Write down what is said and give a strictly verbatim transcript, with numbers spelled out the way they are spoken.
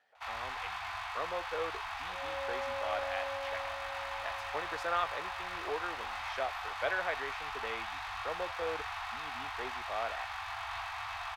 and use promo code D B Crazy Pod at checkout. That's twenty percent off anything you order when you shop for better hydration today using promo code D B Crazy Pod at